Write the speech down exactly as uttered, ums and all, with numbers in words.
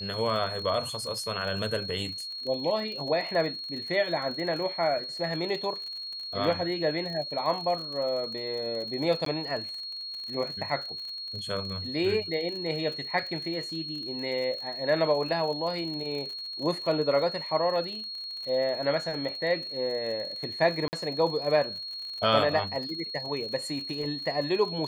ان هو هيبقى ارخص اصلا على المدى البعيد. والله هو احنا بال- بالفعل عندنا لوحه اسمها مينيتور. اللوحه اه. دي جايبينها في العنبر ب مية وتمانين الف لوحه م. تحكم. ان شاء الله. ليه؟ م. لان هي بتتحكم في إيه يا سيدي، ان ان انا بقول لها والله ان وفقا لدرجات الحراره دي آه، انا مثلا محتاج آه، في الفجر مثلا الجو بيبقى برد، فانا اه لا اه قلل التهويه بس تقل- تقلله بمستوى